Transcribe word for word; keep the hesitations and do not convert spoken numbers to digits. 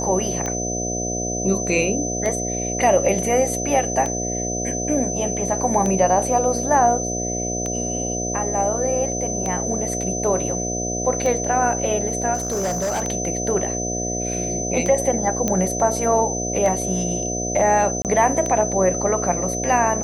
cobija. Ok. Entonces, claro, él se despierta y empieza como a mirar hacia los lados y al lado de él tenía un escritorio, porque él, traba- él estaba estudiando arquitectura. Ok. Entonces tenía como un espacio eh, así eh, grande para poder colocar los planos